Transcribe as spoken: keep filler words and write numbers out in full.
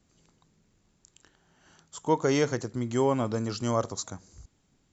сколько ехать от мегиона до нижневартовска